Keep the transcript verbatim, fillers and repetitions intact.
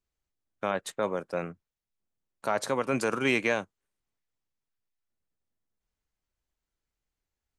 कांच का बर्तन। कांच का बर्तन जरूरी है क्या?